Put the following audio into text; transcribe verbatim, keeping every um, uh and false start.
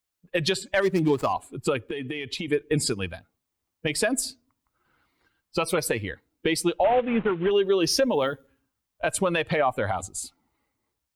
it just, everything goes off. It's like they, they achieve it instantly then. Make sense? So that's what I say here. Basically, all these are really, really similar. That's when they pay off their houses.